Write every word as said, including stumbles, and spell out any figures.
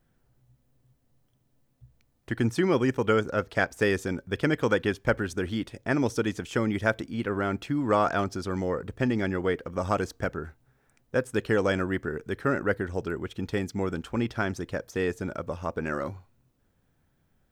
To consume a lethal dose of capsaicin, the chemical that gives peppers their heat, animal studies have shown you'd have to eat around two raw ounces or more, depending on your weight, of the hottest pepper. That's the Carolina Reaper, the current record holder, which contains more than twenty times the capsaicin of the habanero.